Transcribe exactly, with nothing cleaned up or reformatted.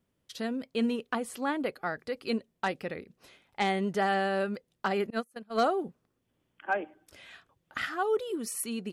in the Icelandic Arctic in Akureyri. And um, Aje Nilsen, hello. Hi. How do you see the